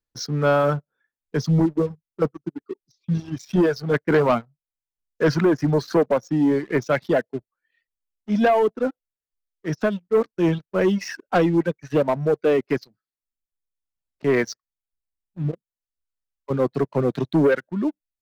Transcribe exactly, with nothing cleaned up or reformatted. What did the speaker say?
Es una es un muy buen plato típico. Sí, sí, es una crema. Eso le decimos sopa, sí, e es ajiaco. Y la otra es al norte del país, hay una que se llama mote de queso, que es mo con otro con otro tubérculo.